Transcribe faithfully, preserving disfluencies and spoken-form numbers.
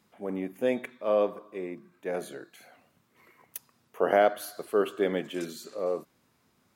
When you think of a desert, perhaps the first image is of